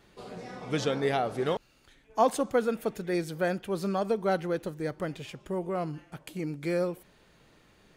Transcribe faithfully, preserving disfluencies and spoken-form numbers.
vision they have, you know. Also present for today's event was another graduate of the apprenticeship program, Akeem Gill.